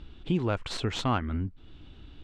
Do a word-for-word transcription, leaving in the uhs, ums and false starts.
He left Sir Simon